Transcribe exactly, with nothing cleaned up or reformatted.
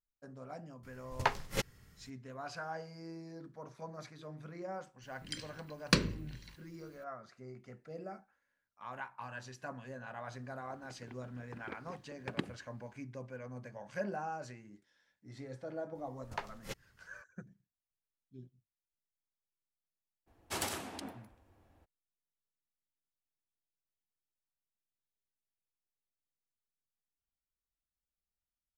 en todo el año, pero si te vas a ir por zonas que son frías, pues aquí, por ejemplo, que hace un frío que, vamos, que, que pela, ahora, ahora se está muy bien. Ahora vas en caravana, se duerme bien a la noche, que refresca un poquito, pero no te congelas y, y sí, esta es la época buena para mí. Sí.